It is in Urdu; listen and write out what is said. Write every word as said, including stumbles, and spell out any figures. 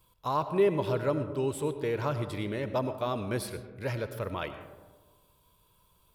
آپ نے محرم دو سو تیرہ ہجری میں بمقام مصر رحلت فرمائی۔